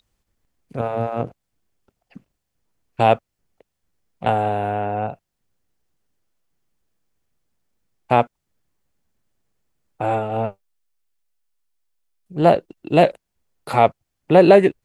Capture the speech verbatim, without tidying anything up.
เอ่อครับอ่าครับอ่าและและครับและและ